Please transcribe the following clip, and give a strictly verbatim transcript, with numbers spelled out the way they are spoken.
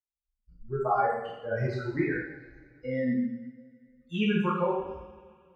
revived uh, his career. And even for Kobe,